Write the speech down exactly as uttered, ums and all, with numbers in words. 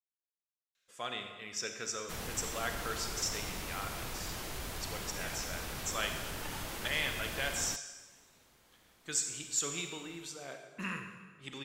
Funny, and he said, because it's a black person stating the obvious. That's what his dad said. It's like, man, like that's, because he, so he believes that, he believes